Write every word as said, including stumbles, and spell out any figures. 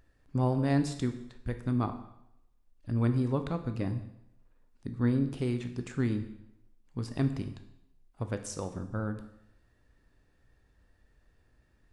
The old man stooped to pick them up, and when he looked up again, the green cage of the tree was emptied of its silver bird.